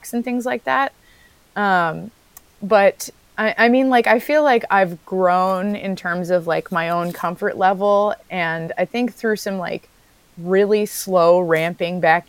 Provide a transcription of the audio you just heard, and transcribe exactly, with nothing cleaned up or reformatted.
and things like that. Um, but I, I mean, like, I feel like I've grown in terms of like my own comfort level. And I think through some like really slow ramping back